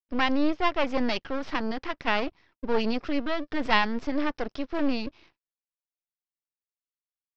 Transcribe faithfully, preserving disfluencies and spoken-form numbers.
मानि जागायजेननायखौ साननो थाखाय बयनिख्रुइबो गोजानसिन हाथरखिफोरनि